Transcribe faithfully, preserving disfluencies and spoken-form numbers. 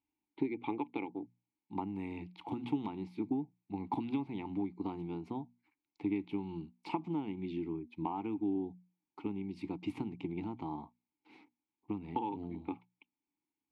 되게 반갑더라고. 맞네. 권총 많이 쓰고 뭔가 검정색 양복 입고 다니면서 되게 좀 차분한 이미지로 좀 마르고 그런 이미지가 비슷한 느낌이긴 하다. 그러네. 어, 어. 그러니까